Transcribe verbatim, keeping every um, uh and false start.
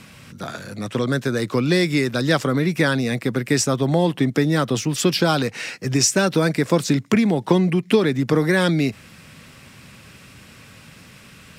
da, naturalmente dai colleghi e dagli afroamericani, anche perché è stato molto impegnato sul sociale ed è stato anche forse il primo conduttore di programmi